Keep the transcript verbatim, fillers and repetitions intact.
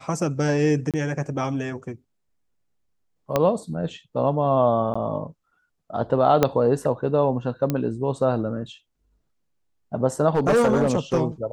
حسب بقى ايه الدنيا هناك هتبقى عامله ايه وكده. خلاص ماشي، طالما هتبقى قاعدة كويسة وكده ومش هنكمل أسبوع، سهلة ماشي. بس ناخد بس ايوه أجازة من ماشي الشغل هتطول. كده.